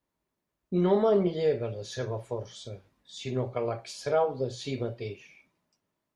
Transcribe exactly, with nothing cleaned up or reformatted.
No manlleva la seva força, sinó que l'extrau de si mateix.